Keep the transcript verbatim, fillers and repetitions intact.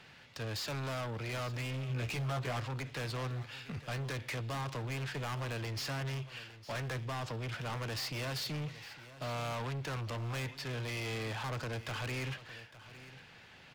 تسلى ورياضي، لكن ما بيعرفوك انت زول عندك باع طويل في العمل الانساني وعندك باع طويل في العمل السياسي، آه وانت انضميت لحركة التحرير